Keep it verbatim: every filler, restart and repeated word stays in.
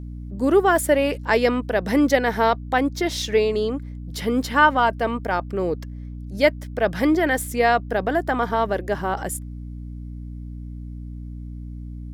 गुरुवासरे अयं प्रभञ्जनः पञ्च श्रेणीं झञ्झावातं प्राप्नोत्, यत् प्रभञ्जनस्य प्रबलतमः वर्गः अस्ति।